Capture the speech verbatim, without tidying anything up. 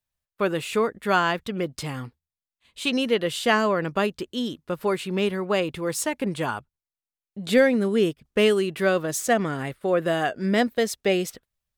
for the short drive to Midtown. She needed a shower and a bite to eat before she made her way to her second job. During the week, Bailey drove a semi for the Memphis-based